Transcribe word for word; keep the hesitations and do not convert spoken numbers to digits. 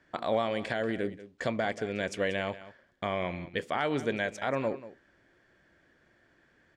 allowing Kyrie to come back to the Nets right now. Um, if I was the Nets, I don't know.